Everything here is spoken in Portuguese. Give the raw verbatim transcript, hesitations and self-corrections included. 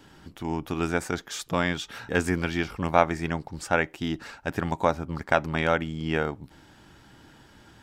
Todas essas questões, as energias renováveis iriam começar aqui a ter uma cota de mercado maior e ia